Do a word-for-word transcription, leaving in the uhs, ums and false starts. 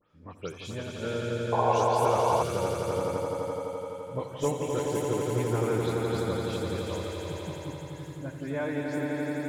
Ma wcześniej. Nie, no, są tutaj, które nie należy zostawić na wieczorem. Znaczy ja jestem